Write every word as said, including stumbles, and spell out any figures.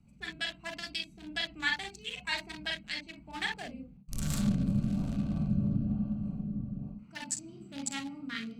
સંકલ્પ હતો તે સંકલ્પ માતાજીએ આ સંકલ્પ આજે પૂર્ણ કર્યો. કચ્છની પ્રજાનું માની